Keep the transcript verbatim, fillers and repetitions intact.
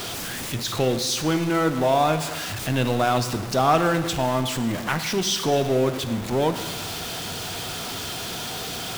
It's called SwimNerd Live, and it allows the data and times from your actual scoreboard to be brought